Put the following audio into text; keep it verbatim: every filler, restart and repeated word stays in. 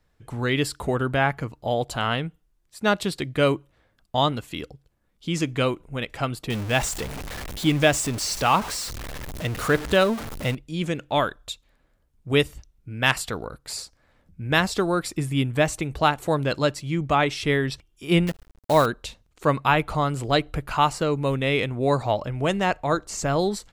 greatest quarterback of all time, he's not just a GOAT on the field. He's a GOAT when it comes to investing. He invests in stocks and crypto and even art with Masterworks. Masterworks is the investing platform that lets you buy shares in art from icons like Picasso, Monet, and Warhol. And when that art sells,